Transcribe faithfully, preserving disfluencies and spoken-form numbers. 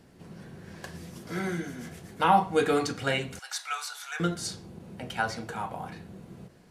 Mm. Now we're going to play with explosive lemons and calcium carbide.